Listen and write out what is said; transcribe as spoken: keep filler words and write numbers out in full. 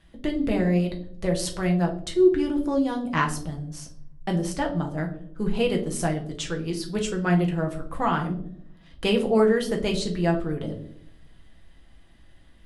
had been buried, there sprang up two beautiful young aspens, and the stepmother, who hated the sight of the trees, which reminded her of her crime, gave orders that they should be uprooted.